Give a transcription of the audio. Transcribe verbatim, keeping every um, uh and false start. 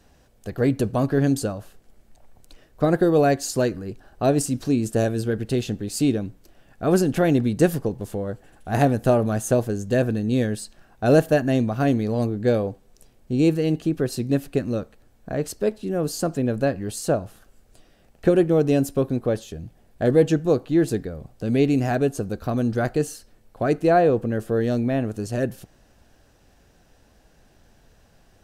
The great debunker himself. Kronecker relaxed slightly, obviously pleased to have his reputation precede him. I wasn't trying to be difficult before. I haven't thought of myself as Devon in years. I left that name behind me long ago. He gave the innkeeper a significant look. I expect you know something of that yourself. Code ignored the unspoken question. I read your book years ago, The Mating Habits of the Common Dracus. Quite the eye-opener for a young man with his head full.